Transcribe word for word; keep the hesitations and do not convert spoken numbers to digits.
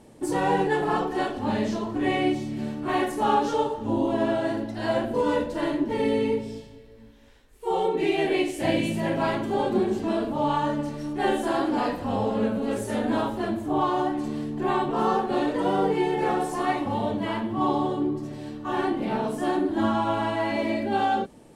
Seine Hauptart mich, als war schon gut, er wurden dich. Von mir ich seh's, er weint von uns bewahrt, der Sandheit holen Wurzeln auf dem Pfad, drum haben wir aus ein Hund im Mund, an Elsen Leibe.